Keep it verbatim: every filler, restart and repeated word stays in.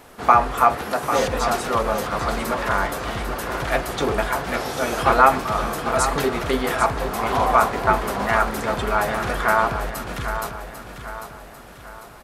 ปั๊มครับนักเตะในชาร์ลส์โรลครับวันนี้มาถ่ายแอดจูดนะครับในคอลัมน์ masculinity ครับผมฝากติดตามผลงานจากจุฬานะครับ